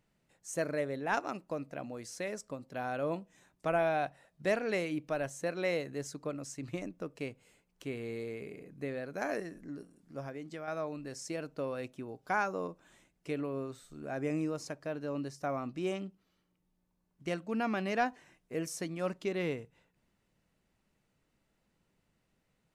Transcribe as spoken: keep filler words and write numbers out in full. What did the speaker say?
se rebelaban contra Moisés, contra Aarón, para verle y para hacerle de su conocimiento que, que de verdad los habían llevado a un desierto equivocado, que los habían ido a sacar de donde estaban bien. De alguna manera, el Señor quiere